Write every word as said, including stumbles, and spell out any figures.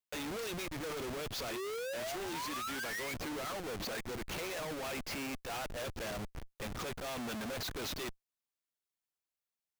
you really need to go to the website. It's real easy to do by going through our website. Go to K L Y T dot F M and click on the New Mexico State